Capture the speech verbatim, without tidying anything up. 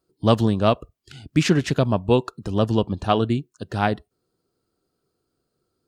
leveling up, be sure to check out my book, The Level Up Mentality, a guide